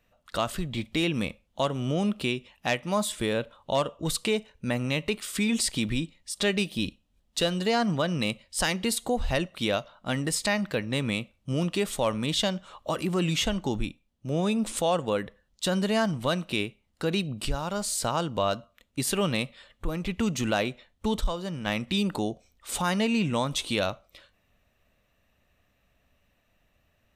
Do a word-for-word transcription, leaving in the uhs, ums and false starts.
काफ़ी डिटेल में और मून के एटमॉस्फेयर और उसके मैग्नेटिक फील्ड्स की भी स्टडी की। चंद्रयान वन ने साइंटिस्ट को हेल्प किया अंडरस्टैंड करने में मून के फॉर्मेशन और इवोल्यूशन को भी। मूविंग फॉरवर्ड, चंद्रयान वन के करीब ग्यारह साल बाद इसरो ने बाईस जुलाई दो हज़ार उन्नीस को फाइनली लॉन्च किया